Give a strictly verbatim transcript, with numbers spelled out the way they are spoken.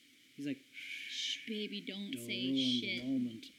He's like, shh, baby, don't, don't say ruin shit. The moment.